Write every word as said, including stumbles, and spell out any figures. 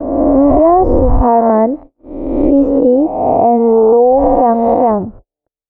Harman, C C, and Lu Xiangxiang.